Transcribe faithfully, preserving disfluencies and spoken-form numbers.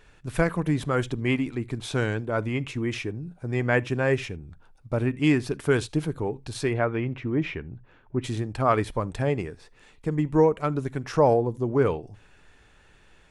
The faculties most immediately concerned are the intuition and the imagination, but it is at first difficult to see how the intuition, which is entirely spontaneous, can be brought under the control of the will.